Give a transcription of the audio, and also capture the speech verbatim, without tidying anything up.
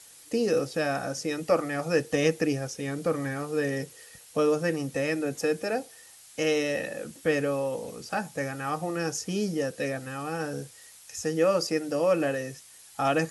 O sea, hacían torneos de Tetris, hacían torneos de juegos de Nintendo, etcétera. Eh, pero, ¿sabes? Te ganabas una silla, te ganabas, qué sé yo, cien dólares. Ahora es